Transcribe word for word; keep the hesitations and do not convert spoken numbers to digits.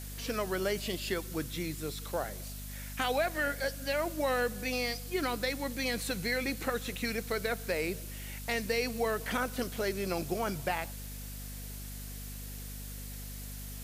relationship with Jesus Christ. However, there were being, you know, they were being severely persecuted for their faith, and they were contemplating on going back